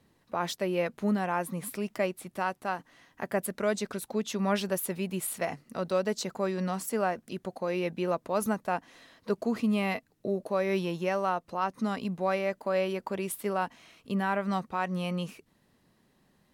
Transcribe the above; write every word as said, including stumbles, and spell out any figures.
Bašta je puna raznih slika i citata, a kad se prođe kroz kuću može da se vidi sve, od odeće koju nosila i po kojoj je bila poznata, do kuhinje u kojoj je jela, platno i boje koje je koristila i naravno par njenih